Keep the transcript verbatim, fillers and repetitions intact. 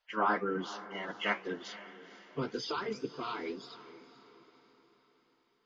drivers and objectives. But the size of the prize